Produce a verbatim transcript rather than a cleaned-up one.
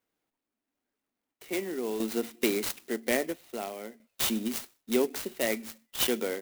Thin rolls of paste prepare of flour, cheese, yolks of eggs, sugar,